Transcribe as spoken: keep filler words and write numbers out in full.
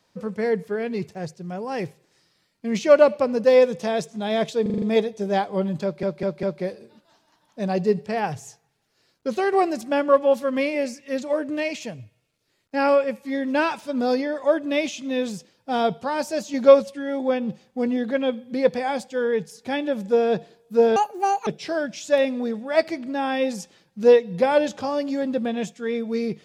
prepared for any test in my life. And we showed up on the day of the test, and I actually made it to that one and took it, took it, took it, and I did pass. The third one that's memorable for me is, is ordination. Now, if you're not familiar, ordination is a process you go through when, when you're going to be a pastor. It's kind of the, the a church saying we recognize that God is calling you into ministry. We